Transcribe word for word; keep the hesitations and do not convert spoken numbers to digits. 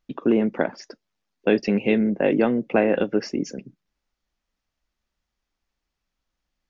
equally impressed, voting him their Young Player of the Season.